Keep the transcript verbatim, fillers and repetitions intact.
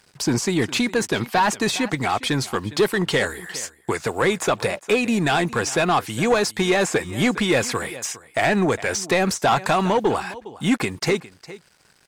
and see your cheapest and fastest shipping options from different carriers, with the rates up to eighty-nine percent off U S P S and U P S rates. And with the Stamps dot com mobile app, you can take